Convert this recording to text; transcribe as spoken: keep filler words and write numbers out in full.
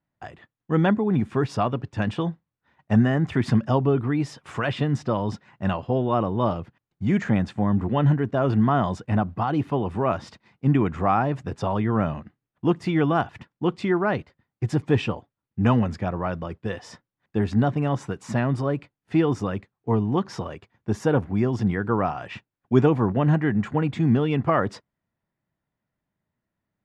Remember when you first saw the potential? And then through some elbow grease, fresh installs, and a whole lot of love, you transformed one hundred thousand miles and a body full of rust into a drive that's all your own. Look to your left. Look to your right. It's official. No one's got a ride like this. There's nothing else that sounds like, feels like, or looks like the set of wheels in your garage. With over one hundred twenty-two million parts,